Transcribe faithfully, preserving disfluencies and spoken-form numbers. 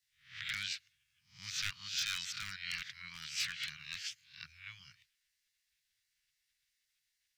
Because once that one sale's done, you have to move on to search on the next, a new one.